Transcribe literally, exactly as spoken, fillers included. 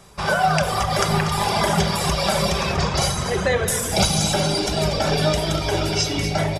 Stay with you.